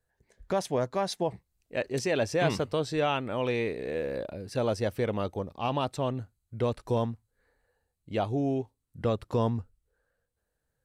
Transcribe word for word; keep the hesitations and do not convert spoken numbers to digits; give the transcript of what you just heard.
kasvo ja kasvo. Ja, ja siellä seassa hmm. tosiaan oli sellaisia firmoja kuin Amazon piste com, Yahoo piste com,